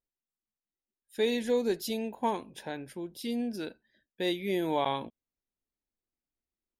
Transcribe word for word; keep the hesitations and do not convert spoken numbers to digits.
非洲的金矿产出金子被运往